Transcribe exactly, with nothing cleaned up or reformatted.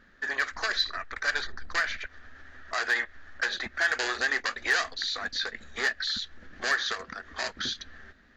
You think, of course not, but that isn't the question. Are they as dependable as anybody else? I'd say yes, more so than most.